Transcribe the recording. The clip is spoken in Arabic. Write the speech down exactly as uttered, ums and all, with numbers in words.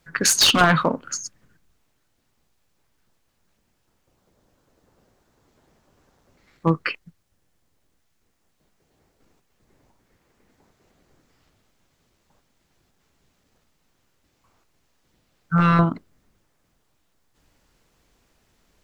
مركزتش معاه خالص. اوكي. اه.